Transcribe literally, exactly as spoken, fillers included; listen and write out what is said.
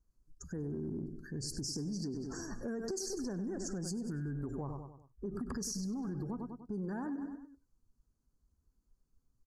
très, très spécialisé. Euh, Qu'est-ce qui vous a amené à choisir le droit, et plus précisément le droit pénal